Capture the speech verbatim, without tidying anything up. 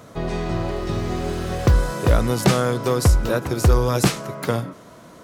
Я не знаю досі, де ти взялась така.